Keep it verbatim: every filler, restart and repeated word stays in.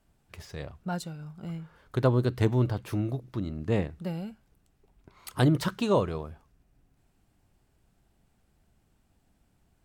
겠어요. 맞아요. 네. 그러다 보니까 대부분 다 중국 분인데 네. 아니면 찾기가 어려워요.